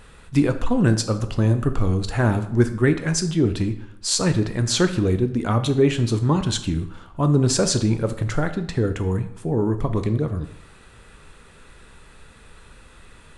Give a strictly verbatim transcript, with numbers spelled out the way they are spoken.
The opponents of the plan proposed have, with great assiduity, cited and circulated the observations of Montesquieu on the necessity of a contracted territory for a republican government.